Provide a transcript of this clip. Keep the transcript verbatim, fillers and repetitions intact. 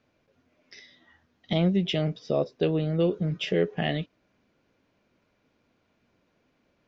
Andy jumps out the window in sheer panic.